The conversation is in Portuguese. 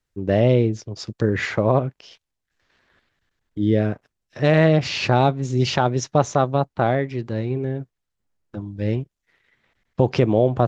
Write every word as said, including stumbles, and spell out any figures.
dez, um Super Choque. E a... É, Chaves, e Chaves passava a tarde daí, né? Também. Pokémon